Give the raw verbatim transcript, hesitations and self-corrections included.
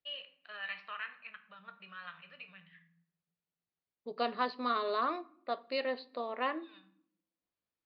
Ini, eee, restoran enak banget di Malang, itu di mana? Bukan khas Malang, tapi restoran Mhm.